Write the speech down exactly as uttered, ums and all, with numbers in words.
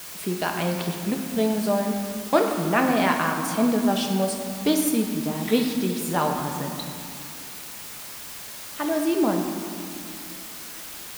viel er eigentlich Glück bringen sollen und wie lange er abends Hände waschen muss, bis sie wieder richtig sauber sind. Hallo Simon.